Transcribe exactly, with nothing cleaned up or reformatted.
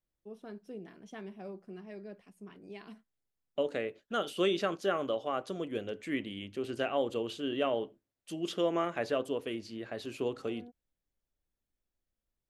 都算最难的，下面还有可能还有个塔斯马尼亚。OK， 那所以像这样的话，这么远的距离，就是在澳洲是要租车吗？还是要坐飞机？还是说可以？